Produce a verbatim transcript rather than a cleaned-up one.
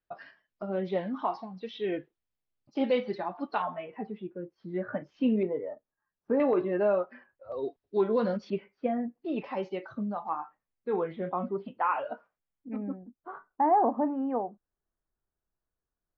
呃，人好像就是这辈子只要不倒霉，他就是一个其实很幸运的人。所以我觉得，呃，我如果能提先避开一些坑的话，对我人生帮助挺大的。嗯，哎，我和你有